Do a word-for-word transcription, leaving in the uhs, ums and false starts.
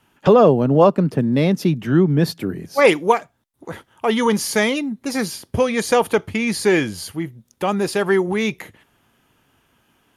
Hello, and welcome to Nancy Drew Mysteries. Wait, what? Are you insane? This is pull yourself to pieces. We've done this every week.